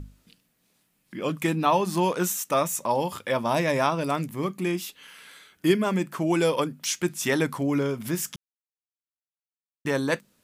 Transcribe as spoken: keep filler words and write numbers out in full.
Und genau so ist das auch. Er war ja jahrelang wirklich immer mit Kohle und spezielle Kohle, Whisky. Der letzte